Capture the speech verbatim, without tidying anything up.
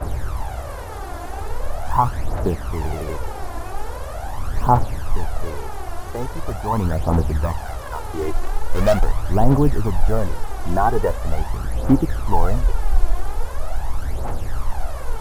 Hospital. Hospital. Thank you for joining us on this adventure in pronunciation. Remember, language is a journey, not a destination. Keep exploring.